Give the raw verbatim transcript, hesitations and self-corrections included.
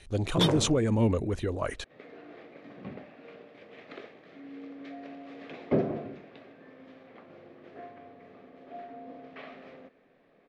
Then come this way a moment with your light.